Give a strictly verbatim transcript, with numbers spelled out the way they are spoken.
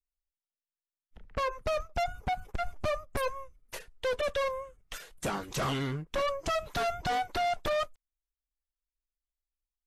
Dun dun dun dun dun dun dun.